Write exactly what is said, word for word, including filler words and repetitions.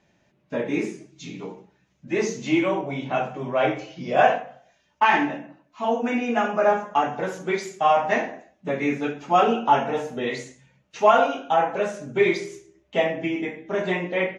that is zero. This zero we have to write here. And how many number of address bits are there? That is twelve address bits. twelve address bits can be represented